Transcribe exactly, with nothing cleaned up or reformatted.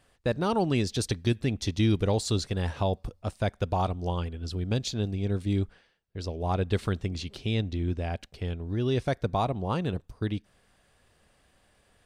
that not only is just a good thing to do, but also is going to help affect the bottom line. And as we mentioned in the interview, there's a lot of different things you can do that can really affect the bottom line in a pretty